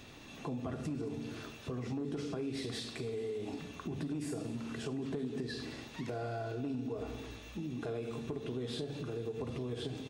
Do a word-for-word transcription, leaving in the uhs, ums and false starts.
compartido polos moitos países que utilizan, que son utentes da lingua galaico-portuguesa, galego-portuguesa,